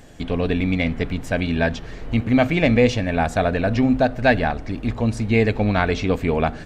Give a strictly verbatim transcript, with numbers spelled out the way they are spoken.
titolo dell'imminente Pizza Village. In prima fila invece nella sala della giunta, tra gli altri, il consigliere comunale Ciro Fiola.